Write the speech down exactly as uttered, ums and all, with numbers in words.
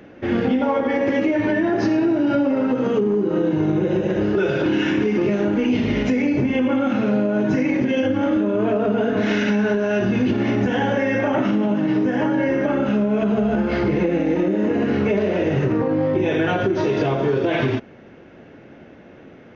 You know I've been thinking about you. Look, you got me deep in my heart, deep in my heart. I love you down in my heart, down in my heart. Yeah, yeah, yeah, man. I appreciate y'all for it. Thank you.